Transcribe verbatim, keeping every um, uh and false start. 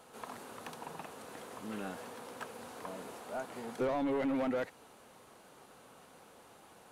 I'm gonna slide this back here. They're all moving in one direction.